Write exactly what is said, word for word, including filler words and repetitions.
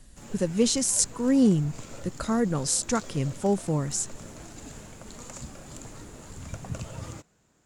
With a vicious scream, the cardinal struck him full force.